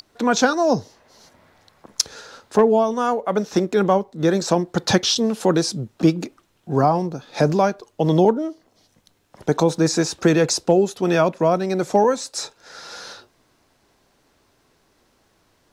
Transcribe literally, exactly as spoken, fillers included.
To my channel. For a while now I've been thinking about getting some protection for this big round headlight on the Norden, because this is pretty exposed when you're out riding in the forest.